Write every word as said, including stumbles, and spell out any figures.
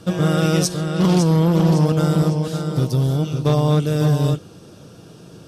مزنونم به دنبال